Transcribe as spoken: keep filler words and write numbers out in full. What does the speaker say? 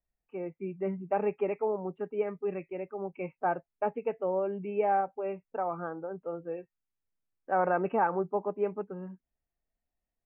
que sí necesita, requiere como mucho tiempo y requiere como que estar casi que todo el día pues trabajando, entonces la verdad me quedaba muy poco tiempo, entonces